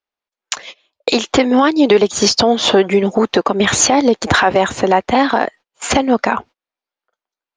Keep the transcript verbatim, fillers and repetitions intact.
Il témoigne de l'existence d'une route commerciale qui traverse la terre, Sanoka.